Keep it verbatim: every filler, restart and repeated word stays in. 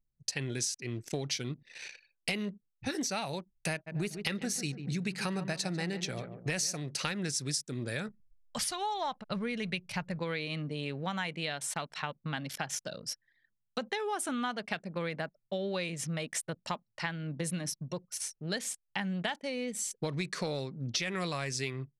ten list in Fortune. And turns out that with empathy, you become a better manager. There's some timeless wisdom there. So all up, a really big category in the One Idea self-help manifestos. But there was another category that always makes the top ten business books list, and that is what we call generalizing